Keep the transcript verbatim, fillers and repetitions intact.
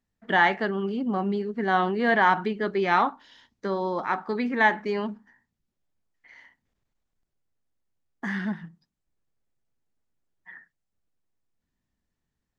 Try करूंगी, mummy को खिलाऊंगी, और आप भी कभी आओ तो आपको भी खिलाती हूँ।